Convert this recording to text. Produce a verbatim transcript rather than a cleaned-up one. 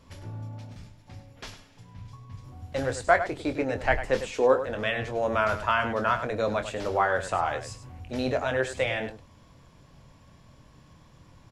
In respect to keeping the tech tips short in a manageable amount of time, we're not going to go much into wire size. You need to understand